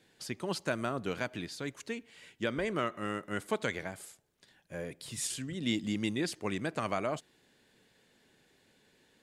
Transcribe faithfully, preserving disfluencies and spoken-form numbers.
C'est constamment de rappeler ça. Écoutez, il y a même un, un, un photographe euh, qui suit les, les ministres pour les mettre en valeur.